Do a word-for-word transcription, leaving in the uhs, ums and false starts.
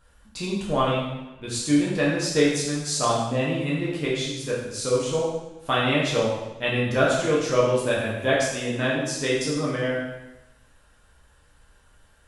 nineteen twenty, the Student and the Statesman saw many indications that the social, financial, and industrial troubles that had vexed the United States of America